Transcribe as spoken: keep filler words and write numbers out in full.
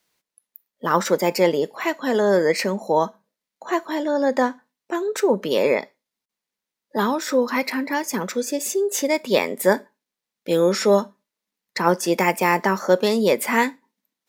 老鼠在这里快快乐乐的生活，快快乐乐的帮助别人。老鼠还常常想出些新奇的点子，比如说召集大家到河边野餐，